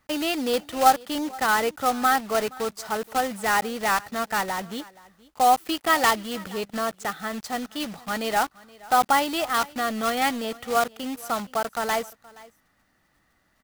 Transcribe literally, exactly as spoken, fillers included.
अहिले नेटवर्किङ कार्यक्रममा गरेको छलफल जारी राख्नका लागि कफीका लागि भेट्न चाहन्छन् कि भनेर तपाईले आफ्ना नयाँ नेटवर्किङ सम्पर्कलाई